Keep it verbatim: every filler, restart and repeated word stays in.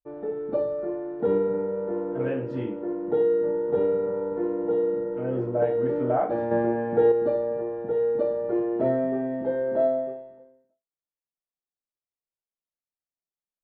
and then G, and it's like B flat,